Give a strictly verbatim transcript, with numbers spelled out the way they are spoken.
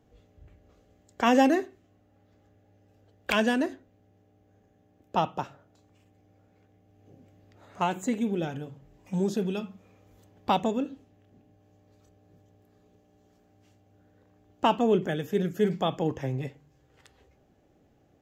कहाँ जाना है? कहाँ जाना है? पापा। हाथ से क्यों बुला रहे हो? मुंह से बुलाओ। पापा बोल, पापा बोल पहले, फिर फिर पापा उठाएंगे।